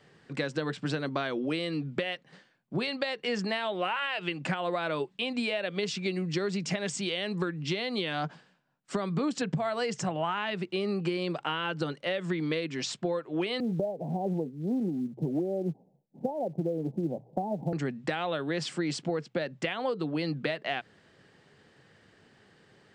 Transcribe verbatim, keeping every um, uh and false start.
Podcast Network's presented by WynnBET. WynnBET is now live in Colorado, Indiana, Michigan, New Jersey, Tennessee, and Virginia. From boosted parlays to live in-game odds on every major sport, WynnBET has what you need to win. Sign up today and receive a five hundred dollars risk-free sports bet. Download the WynnBET app.